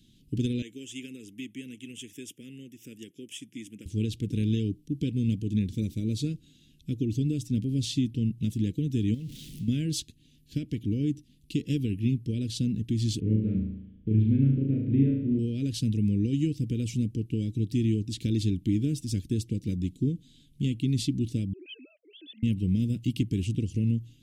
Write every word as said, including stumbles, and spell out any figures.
Ο πετρελαϊκός γίγαντας μπι πι ανακοίνωσε χθες πάνω ότι θα διακόψει τις μεταφορές πετρελαίου που περνούν από την Ερυθρά Θάλασσα, ακολουθώντας την απόφαση των ναυτιλιακών εταιριών Maersk, Hapag-Lloyd και Evergreen που άλλαξαν επίσης ρότα. Ορισμένα από τα πλοία που άλλαξαν δρομολόγιο θα περάσουν από το ακροτήριο της Καλής Ελπίδας στις ακτές του Ατλαντικού, μια κίνηση που θα μπορούσε να μια εβδομάδα ή και περισσότερο χρόνο